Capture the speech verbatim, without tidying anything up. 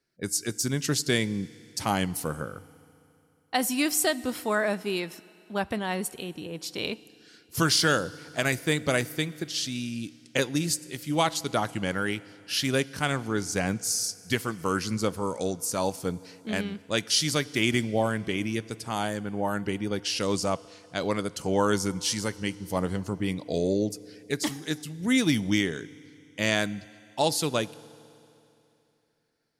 It's it's an interesting time for her. As you've said before, Aviv, weaponized A D H D. For sure. And I think, but I think that she, at least if you watch the documentary, she like kind of resents different versions of her old self. And, mm-hmm. and like, she's like dating Warren Beatty at the time. And Warren Beatty like shows up at one of the tours and she's like making fun of him for being old. It's, it's really weird. And also like,